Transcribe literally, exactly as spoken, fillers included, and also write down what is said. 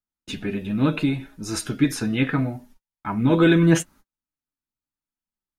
теперь одинокий, заступиться некому, а много ли мне